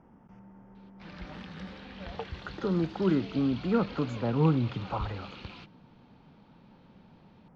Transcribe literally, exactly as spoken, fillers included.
Кто не курит и не пьет, тот здоровеньким помрет.